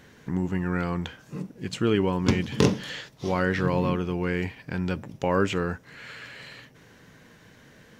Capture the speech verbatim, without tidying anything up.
moving around. It's really well made. The wires are all out of the way, and the bars are